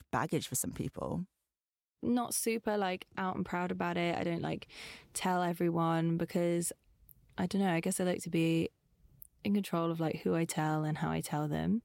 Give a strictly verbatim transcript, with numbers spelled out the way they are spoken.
baggage for some people. Not super like out and proud about it. I don't like tell everyone because I don't know, I guess I like to be in control of like who I tell and how I tell them.